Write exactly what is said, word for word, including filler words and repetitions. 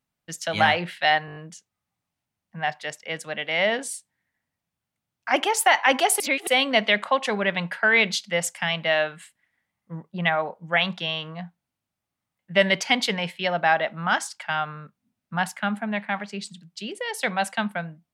to yeah. life, and and that just is what it is. I guess that I guess if you're saying that their culture would have encouraged this kind of, you know, ranking, then the tension they feel about it must come must come from their conversations with Jesus, or must come from